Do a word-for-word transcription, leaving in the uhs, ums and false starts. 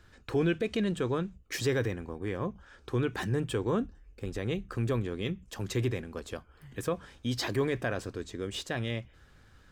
돈을 뺏기는 쪽은 규제가 되는 거고요. 돈을 받는 쪽은 굉장히 긍정적인 정책이 되는 거죠. 그래서 이 작용에 따라서도 지금 시장에